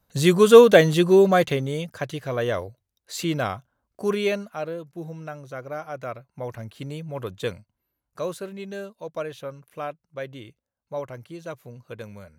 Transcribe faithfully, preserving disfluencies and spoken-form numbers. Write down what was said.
जिगुजौ दाइनजिगु मायथाइनि खाथिखालायाव चीनआ कुरियेन आरो बुहुमनां जाग्रा आदार मावथांखिनि मददजों गावसोरनिनो अपारेशन फ्लाड बायदि मावथांखि जाफुं होदोंमोन।